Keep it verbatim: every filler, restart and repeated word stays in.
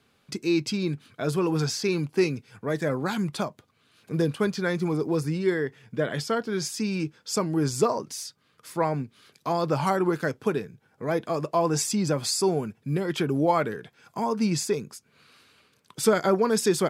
eighteen as well, it was the same thing, right? I ramped up. And then twenty nineteen was, was the year that I started to see some results from all the hard work I put in, right? All the, all the seeds I've sown, nurtured, watered, all these things. So I, I want to say, so